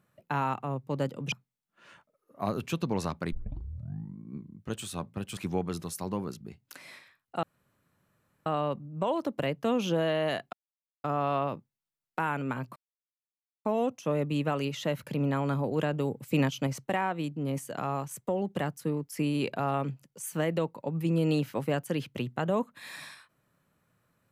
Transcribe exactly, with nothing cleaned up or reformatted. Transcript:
a podať obžalobu. A čo to bol za prípad? Prečo sa prečo si vôbec dostal do väzby? Uh, uh, bolo to preto, že uh, pán Mako, čo je bývalý šéf kriminálneho úradu finančnej správy, dnes uh, spolupracujúci uh, svedok obvinený vo viacerých prípadoch,